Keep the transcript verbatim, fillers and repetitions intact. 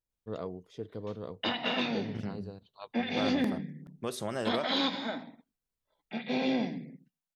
او في شركه بره او كده، لان مش عايزه اتعب من فاهمك، فاهم. بص، هو انا دلوقتي